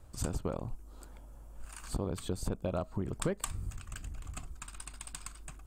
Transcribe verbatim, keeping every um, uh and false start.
as well. So let's just set that up real quick.